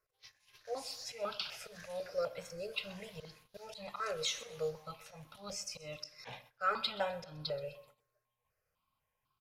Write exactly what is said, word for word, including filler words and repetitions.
Polsteer Football Club is an intermediate Northern Irish football club from Polsteer, County Londonderry.